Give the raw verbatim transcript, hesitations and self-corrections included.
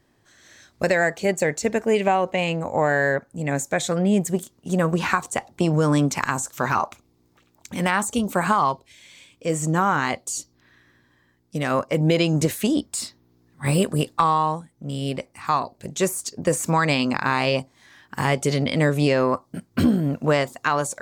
Whether our kids are typically developing or, you know, special needs, we, you know, we have to be willing to ask for help. And asking for help is not, you know, admitting defeat, right? We all need help. Just this morning, I uh, did an interview with Alice